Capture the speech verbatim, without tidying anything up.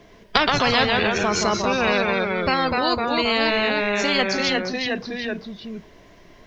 incroyable. Enfin, c'est un peu euh, pas un groupe, mais euh, tu sais, il y a tout, il y a tout, il y a tout, il y a tout une